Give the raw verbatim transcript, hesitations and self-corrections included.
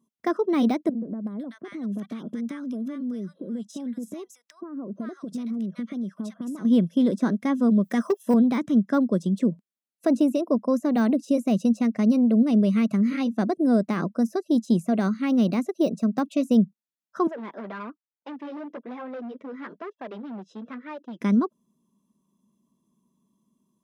Ca khúc này đã từng được Bà Bá Lộc phát hành và tạo tiếng vang với hơn mười triệu lượt xem YouTube. Hoa hậu Trái đất Việt Nam hai nghìn không trăm mười sáu khá mạo hiểm khi lựa chọn cover một ca khúc vốn đã thành công của chính chủ. Phần trình diễn của cô sau đó được chia sẻ trên trang cá nhân đúng ngày mười hai tháng hai và bất ngờ tạo cơn sốt khi chỉ sau đó hai ngày đã xuất hiện trong top trending. Không dừng lại ở đó, em vê liên tục leo lên những thứ hạng top và đến ngày mười chín tháng hai thì cán mốc